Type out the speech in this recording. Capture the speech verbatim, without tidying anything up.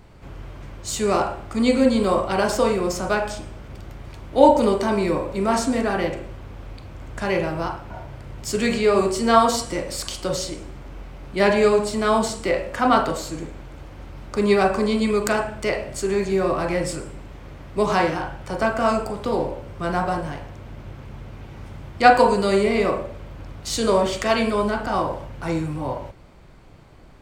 主は国々の争いを裁き、多くの民を戒められる。彼らは剣を打ち直して隙とし、槍を打ち直して鎌とする。国は国に向かって剣を上げず、もはや戦うことを学ばない。ヤコブの家よ、主の光の中を歩もう。